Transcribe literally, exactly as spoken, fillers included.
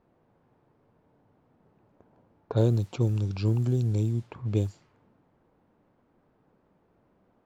тайна темных джунглей на ютубе